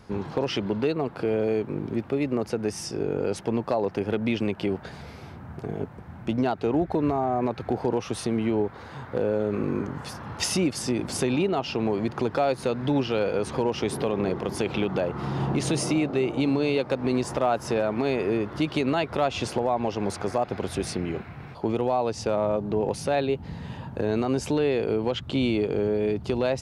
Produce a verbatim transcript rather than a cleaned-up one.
Хороший будинок, відповідно, це десь спонукало тих грабіжників підняти руку на, на таку хорошу сім'ю. Всі, всі в селі нашому відкликаються дуже з хорошої сторони про цих людей. І сусіди, і ми, як адміністрація, ми тільки найкращі слова можемо сказати про цю сім'ю. Увірвалися до оселі, нанесли важкі тілесні